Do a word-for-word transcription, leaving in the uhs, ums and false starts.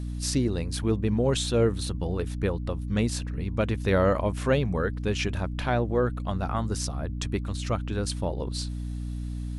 Ceilings will be more serviceable if built of masonry, but if they are of framework, they should have tile work on the underside to be constructed as follows.